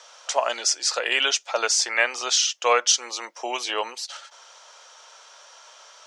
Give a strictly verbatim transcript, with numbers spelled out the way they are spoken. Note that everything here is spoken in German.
eines israelisch-palästinensisch-deutschen Symposiums